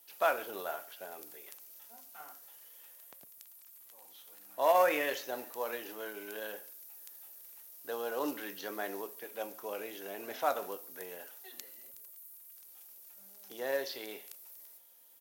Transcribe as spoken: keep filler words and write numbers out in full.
Spider's a lark sound being. Uh-uh. Oh yes, them quarries were, uh, there were hundreds of men worked at them quarries then. My father worked there. Did he? Yes, he...